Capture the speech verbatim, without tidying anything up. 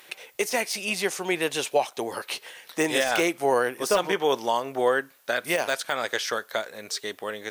it's actually easier for me to just walk to work than yeah. to skateboard. Well, some people with longboard, that, yeah. that's kind of like a shortcut in skateboarding.